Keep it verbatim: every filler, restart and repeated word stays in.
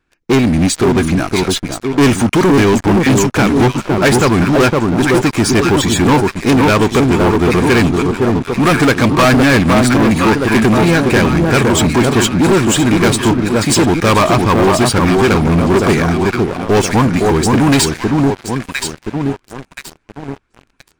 El ministro de Finanzas. El futuro de Osborne en su cargo ha estado en duda después de que se posicionó en el lado perdedor del referéndum. Durante la campaña, el ministro dijo que tendría que aumentar los impuestos y reducir el gasto si se votaba a favor de salir de la Unión Europea. Osborne dijo este lunes